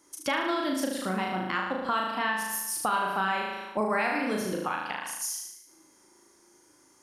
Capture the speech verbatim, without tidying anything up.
Download and subscribe on Apple Podcasts, Spotify, or wherever you listen to podcasts.